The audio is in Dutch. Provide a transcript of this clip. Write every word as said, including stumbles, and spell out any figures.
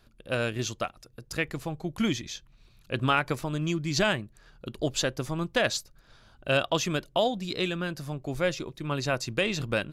uh, resultaten. Het trekken van conclusies. Het maken van een nieuw design. Het opzetten van een test. Uh, als je met al die elementen van conversieoptimalisatie bezig bent,